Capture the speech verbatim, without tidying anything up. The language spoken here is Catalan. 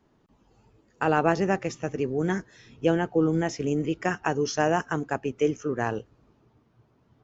A la base d'aquesta tribuna hi ha una columna cilíndrica adossada amb capitell floral.